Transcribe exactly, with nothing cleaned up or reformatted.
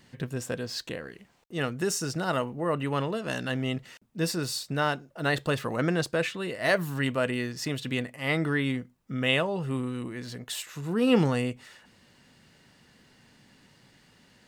of this that is scary. You know, this is not a world you want to live in. I mean, this is not a nice place for women, especially. Everybody seems to be an angry male who is extremely